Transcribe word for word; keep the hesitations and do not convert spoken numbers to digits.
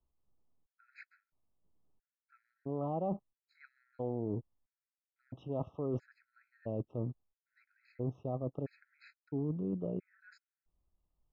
Não era tão. Não tinha força, né, que eu influenciava pra tudo e daí